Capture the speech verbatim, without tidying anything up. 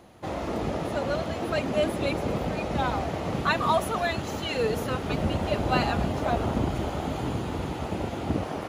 So little things like this makes me freak out. I'm also wearing shoes, so if my feet get wet, I'm in trouble.